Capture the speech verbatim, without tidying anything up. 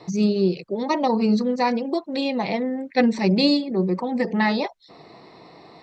gì cũng bắt đầu hình dung ra những bước đi mà em cần phải đi đối với công việc này á.